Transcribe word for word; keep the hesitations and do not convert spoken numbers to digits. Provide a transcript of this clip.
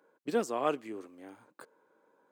Biraz ağır bir yorum ya.